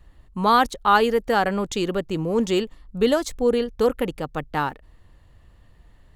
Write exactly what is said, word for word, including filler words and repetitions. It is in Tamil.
மார்ச் ஆயிரத்து அறுநூற்று இருபத்தி மூன்றில் பிலோச்பூரில் தோற்கடிக்கப்பட்டார்.